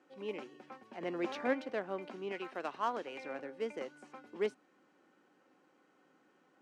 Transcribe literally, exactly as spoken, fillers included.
community and then return to their home community for the holidays or other visits risk